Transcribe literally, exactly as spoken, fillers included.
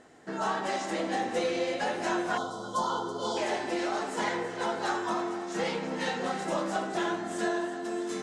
Want er spinnen Weben kaputt, probieren wir uns Hemd und Lamotte, schwingen uns vor zum Tanze.